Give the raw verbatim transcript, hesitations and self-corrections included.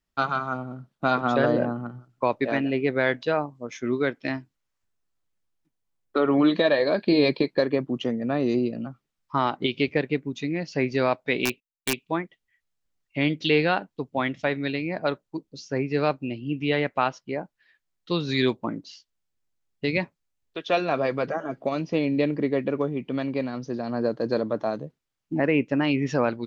हाँ हाँ हाँ हाँ हाँ तो हाँ भाई, चल, हाँ हाँ हाँ, कॉपी याद पेन है। लेके बैठ जा और शुरू करते हैं। तो रूल क्या रहेगा कि एक एक करके पूछेंगे ना, यही है ना? हाँ, एक एक करके पूछेंगे, सही जवाब पे एक एक पॉइंट। हिंट लेगा तो पॉइंट फाइव मिलेंगे, और कु- सही जवाब नहीं दिया या पास किया तो जीरो पॉइंट्स। ठीक है। तो चल ना भाई, बता ना कौन से इंडियन क्रिकेटर को हिटमैन के नाम से जाना जाता है, जरा बता दे। अरे इतना इजी सवाल